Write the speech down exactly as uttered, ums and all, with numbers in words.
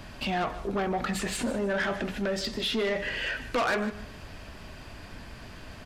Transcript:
out way more consistently than I have been for most of this year, but I'm